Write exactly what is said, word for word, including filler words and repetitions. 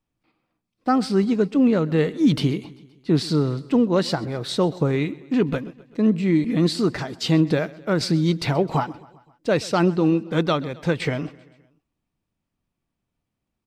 当时一个重要的议题就是中国想要收回日本根据袁世凯签的二十一条款在山东得到的特权。